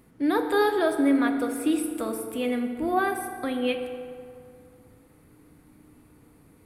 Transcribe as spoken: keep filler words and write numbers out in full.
No todos los nematocistos tienen púas o inyecciones.